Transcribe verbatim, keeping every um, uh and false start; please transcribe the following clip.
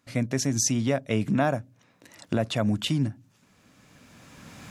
gente sencilla e ignara, la chamuchina.